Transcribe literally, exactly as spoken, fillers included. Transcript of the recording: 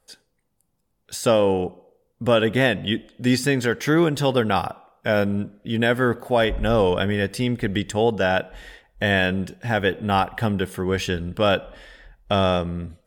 So, but again, you, these things are true until they're not. And you never quite know. I mean, a team could be told that and have it not come to fruition. But um,